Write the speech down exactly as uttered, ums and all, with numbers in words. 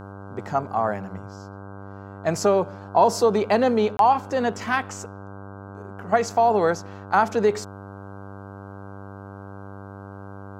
become our enemies. And so also the enemy often attacks Christ followers after the experience